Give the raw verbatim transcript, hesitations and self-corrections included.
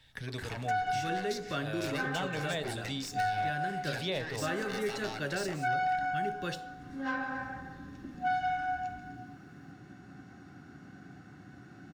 Credo che वल्लई Pandurang nel mezzo di त्यानंतर वायव्येच्या कदारेंवर आणि पश्चिम